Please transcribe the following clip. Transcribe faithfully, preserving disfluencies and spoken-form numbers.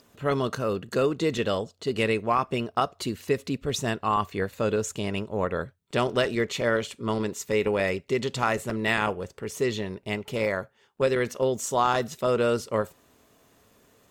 Promo code GODIGITAL to get a whopping up to fifty percent off your photo scanning order. Don't let your cherished moments fade away. Digitize them now with precision and care. Whether it's old slides, photos, or